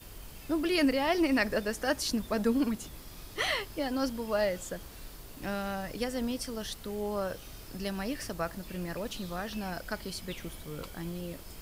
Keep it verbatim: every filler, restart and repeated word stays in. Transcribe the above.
Ну, блин, реально иногда достаточно подумать, и оно сбывается. Я заметила, что для моих собак, например, очень важно, как я себя чувствую. Они